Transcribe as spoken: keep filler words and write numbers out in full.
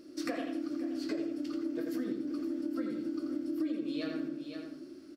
Skype, Skype, the free, free, freemium.